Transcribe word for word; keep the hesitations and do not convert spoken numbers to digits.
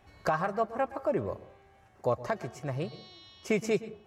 କାହାର ଦଫରଫା କରିବ କଥା କିଛି ନାହିଁ। ଛି ଛି